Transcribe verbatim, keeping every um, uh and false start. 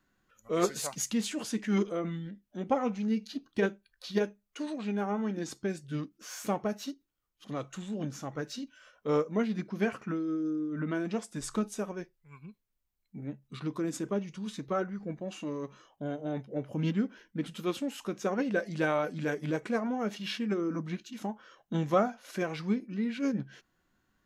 Euh, ce, ce qui est sûr, c'est que euh, on parle d'une équipe qui a, qui a toujours généralement une espèce de sympathie, parce qu'on a toujours une sympathie. Euh, moi, j'ai découvert que le, le manager, c'était Scott Servais. Mm-hmm. Bon, je le connaissais pas du tout, c'est pas à lui qu'on pense euh, en, en, en premier lieu, mais de toute façon, Scott Servais, il a, il a, il a, il a clairement affiché le, l'objectif. Hein. On va faire jouer les jeunes.